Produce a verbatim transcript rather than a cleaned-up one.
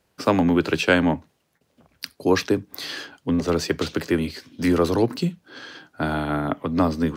Так само ми витрачаємо кошти. У нас зараз є перспективні дві розробки. Одна з них